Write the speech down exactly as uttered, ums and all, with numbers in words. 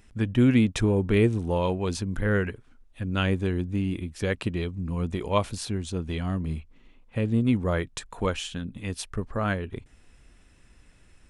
The duty to obey the law was imperative, and neither the executive nor the officers of the army had any right to question its propriety.